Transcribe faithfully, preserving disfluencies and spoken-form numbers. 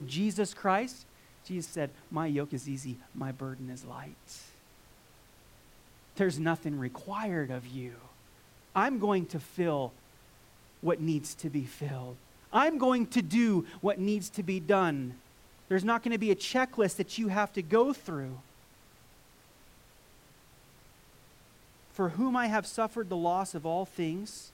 Jesus Christ, Jesus said, my yoke is easy, my burden is light. There's nothing required of you. I'm going to fill what needs to be filled. I'm going to do what needs to be done. There's not going to be a checklist that you have to go through. For whom I have suffered the loss of all things,